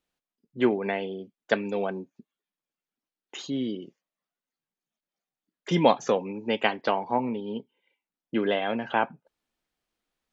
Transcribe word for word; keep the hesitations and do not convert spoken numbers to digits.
อยู่ในจำนวนที่ ที่เหมาะสมในการจองห้องนี้อยู่แล้วนะครับ